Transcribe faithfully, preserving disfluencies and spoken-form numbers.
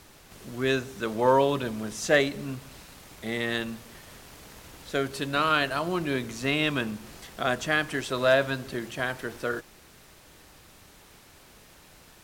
with the world and with Satan. And so tonight I want to examine uh, chapters eleven through chapter thirteen.